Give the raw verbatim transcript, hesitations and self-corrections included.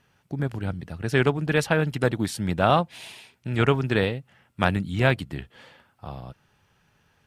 꾸며보려 합니다. 그래서 여러분들의 사연 기다리고 있습니다. 음, 여러분들의 많은 이야기들 어,